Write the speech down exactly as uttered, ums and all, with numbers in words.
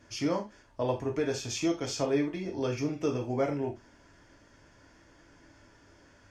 a la propera sessió que celebri la Junta de Govern local.